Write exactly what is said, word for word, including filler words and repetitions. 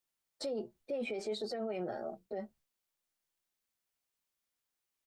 这这一学期是最后一门了，对。